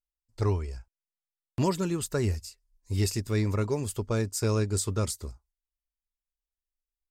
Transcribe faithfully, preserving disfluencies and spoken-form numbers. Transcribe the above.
Троя. Можно ли устоять, если твоим врагом выступает целое государство?